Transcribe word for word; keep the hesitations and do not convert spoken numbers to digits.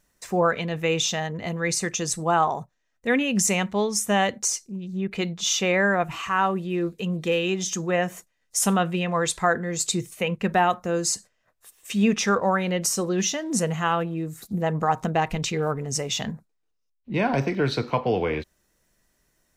for innovation and research as well. Are there any examples that you could share of how you engaged with some of VMware's partners to think about those future-oriented solutions and how you've then brought them back into your organization? Yeah, I think there's a couple of ways.